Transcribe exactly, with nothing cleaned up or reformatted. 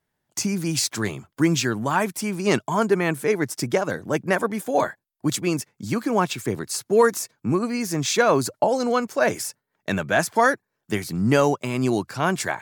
T V Stream brings your live T V and on-demand favorites together like never before, which means you can watch your favorite sports, movies, and shows all in one place. And the best part? There's no annual contract.